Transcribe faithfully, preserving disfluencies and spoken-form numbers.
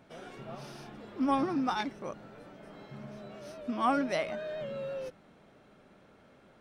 Molt maco. Molt bé.